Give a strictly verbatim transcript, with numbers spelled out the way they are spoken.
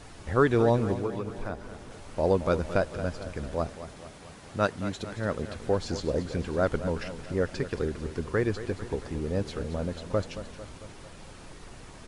hurried along the woodland path, followed by the fat domestic in black. Not used apparently to force his legs into rapid motion, he articulated with the greatest difficulty in answering my next question.